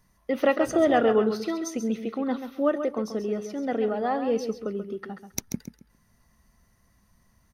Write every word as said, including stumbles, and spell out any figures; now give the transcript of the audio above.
El fracaso de la revolución significó una fuerte consolidación de Rivadavia y sus políticas.